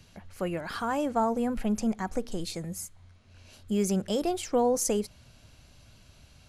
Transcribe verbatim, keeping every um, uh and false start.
for your high-volume printing applications. Using eight inch roll saves